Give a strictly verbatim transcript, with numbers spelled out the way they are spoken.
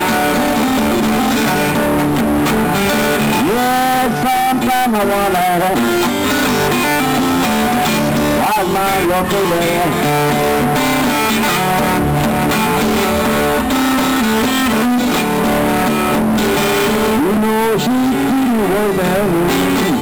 Yeah, sometimes I wanna ride my local way. You know she couldn't hold that.